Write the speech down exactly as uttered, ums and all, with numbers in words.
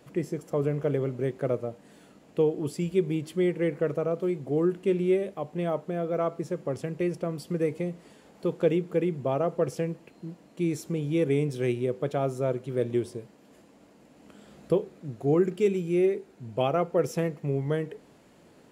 Fifty six thousand का level break करा था, तो उसी के बीच में ये ट्रेड करता रहा। तो ये गोल्ड के लिए अपने आप में अगर आप इसे परसेंटेज टर्म्स में देखें तो करीब करीब बारह परसेंट की इसमें ये रेंज रही है पचास हज़ार की वैल्यू से। तो गोल्ड के लिए बारह परसेंट मूवमेंट